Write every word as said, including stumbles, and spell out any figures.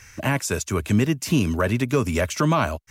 Access to a committed team ready to go the extra mile